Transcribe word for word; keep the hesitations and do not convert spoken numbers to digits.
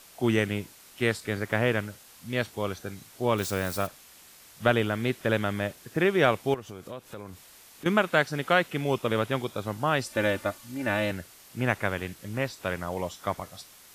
kujeni kesken sekä heidän miespuolisten puolisojensa välillä mittelemämme Trivial Pursuit-ottelun. Ymmärtääkseni kaikki muut olivat jonkun tason maistereita, minä en. Minä kävelin mestarina ulos kapakasta.